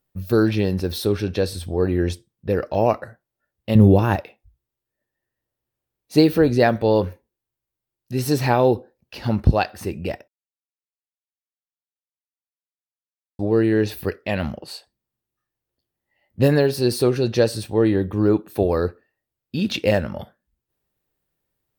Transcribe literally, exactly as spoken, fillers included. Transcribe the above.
versions of social justice warriors there are and why. Say, for example, this is how complex it gets. Warriors for animals. Then there's a social justice warrior group for each animal.